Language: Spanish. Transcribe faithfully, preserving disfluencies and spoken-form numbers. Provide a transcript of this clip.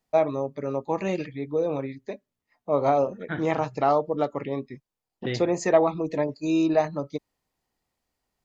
¿no? Pero no corres el riesgo de morirte ahogado ni arrastrado por la corriente. Sí. Suelen ser aguas muy tranquilas, no tienen